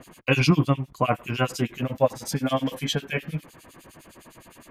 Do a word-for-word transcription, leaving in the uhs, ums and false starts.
ajudam-me. Claro que eu já sei que eu não posso assinar uma ficha técnica